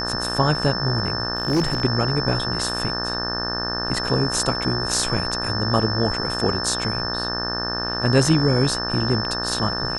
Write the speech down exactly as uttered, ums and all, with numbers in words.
Since five that morning, Wood had been running about on his feet, his clothes stuck to him with sweat and the mud and water of forded streams, and as he rose he limped slightly.